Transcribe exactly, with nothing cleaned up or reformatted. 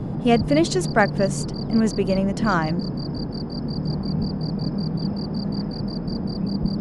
He had finished his breakfast and was beginning the time.